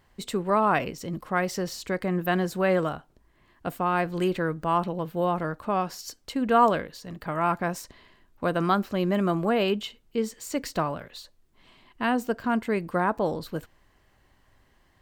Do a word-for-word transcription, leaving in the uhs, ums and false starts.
to rise in crisis-stricken Venezuela. A five-liter bottle of water costs two dollars in Caracas, where the monthly minimum wage is six dollars. As the country grapples with